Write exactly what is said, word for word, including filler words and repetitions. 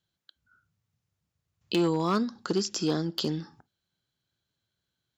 иоанн крестьянкин